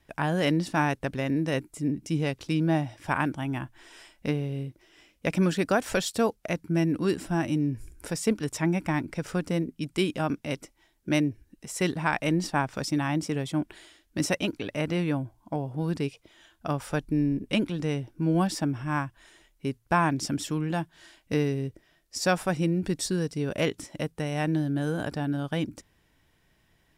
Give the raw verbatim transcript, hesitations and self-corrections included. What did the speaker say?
eget ansvar, at der blandt andet er de her klimaforandringer. Jeg kan måske godt forstå, at man ud fra en forsimplet tankegang kan få den idé om, at man selv har ansvar for sin egen situation. Men så enkelt er det jo overhovedet ikke. Og for den enkelte mor, som har et barn, som sulter, øh, så for hende betyder det jo alt, at der er noget mad, og der er noget rent.